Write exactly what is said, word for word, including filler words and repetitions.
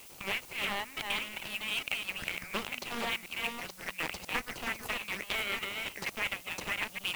Yes, ma'am, and evening, and you can move into line, you know, for not just advertising your ad to kind of, you know, kind of, you